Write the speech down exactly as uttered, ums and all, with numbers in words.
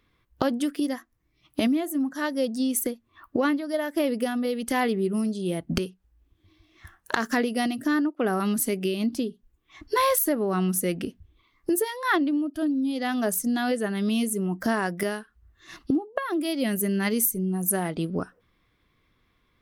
Ojjukira emyezi mukaaga egiyise wanjogerako ebigambo ebitaali birungi yadde. Akaliga ne kaanukula Wamusege nti, naye ssebo Wamusege, nze nga ndi muto nnyo era nga sinnaweza na myezi mukaaga. Mu bbanga eryo nze nali sinnazaalibwa.